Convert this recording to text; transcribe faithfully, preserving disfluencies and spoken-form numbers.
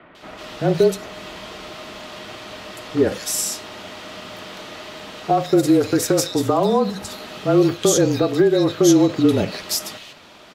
Enter. Yes. After the successful download, I will show and upgrade, I will show you what to do next.